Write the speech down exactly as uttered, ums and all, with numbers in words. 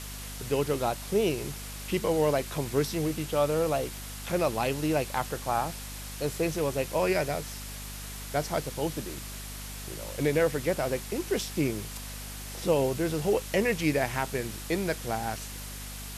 the dojo got clean, people were like conversing with each other, like kind of lively, like after class. And Sensei was like, oh yeah, that's that's how it's supposed to be, you know. And they never forget that. I was like, interesting. So there's a whole energy that happens in the class